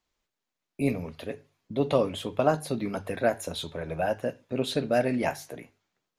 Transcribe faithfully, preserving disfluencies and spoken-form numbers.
Inoltre, dotò il suo palazzo di una terrazza sopraelevata per osservare gli astri.